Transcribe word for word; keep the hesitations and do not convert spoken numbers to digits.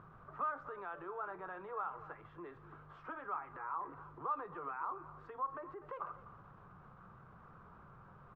First thing I do when I get a new Alsatian is strip it right down, rummage around, see what makes it tick.